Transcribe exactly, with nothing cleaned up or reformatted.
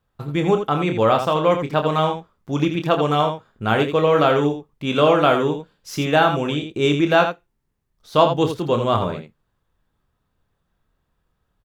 মাঘ বিহুত আমি বৰা চাউলৰ পিঠা বনাওঁ, পুলি পিঠা বনাওঁ, নাৰিকলৰ লাৰু, তিলৰ লাৰু, চিৰা, মুড়ি এইবিলাক চব বস্তু বনোৱা হয়